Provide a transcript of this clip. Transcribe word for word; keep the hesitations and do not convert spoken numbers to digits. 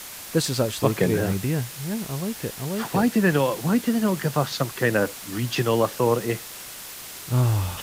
This is actually Fucking a great yeah. idea. Yeah, I like it. I like why it. Why do they not? Why do they not give us some kind of regional authority? Oh,